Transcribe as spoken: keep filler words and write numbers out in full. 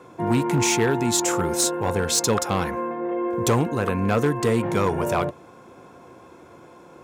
We can share these truths while there is still time. Don't let another day go without